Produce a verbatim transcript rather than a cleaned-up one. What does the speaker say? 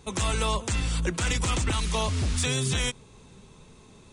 El perico es blanco, sí, sí.